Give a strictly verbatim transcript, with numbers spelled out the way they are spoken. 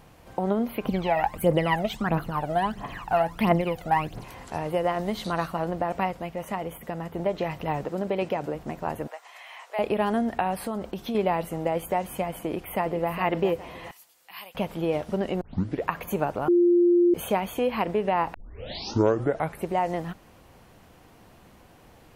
onun fikrincə zədələnmiş maraqlarını ə, təmir etmək, ə, zədələnmiş maraqlarını bərpa etmək və s. istiqamətində cəhdlərdir. Bunu belə qəbul etmək lazımdır. Və İranın ə, son iki il ərzində istər siyasi, iqtisadi və hərbi hərəkətliyi, bunu ümumi bir aktiv adlanır. Siyasi, hərbi və hərbi aktivlərinin